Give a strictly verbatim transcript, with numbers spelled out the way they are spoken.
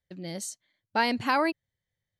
by empowering